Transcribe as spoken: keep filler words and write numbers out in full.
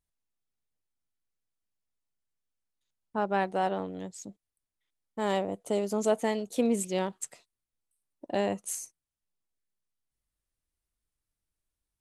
Haberdar olmuyorsun. Ha, evet, televizyon zaten kim izliyor artık? Evet.